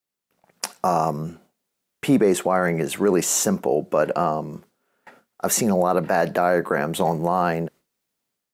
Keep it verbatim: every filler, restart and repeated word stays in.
um, P-base wiring is really simple, but um, I've seen a lot of bad diagrams online.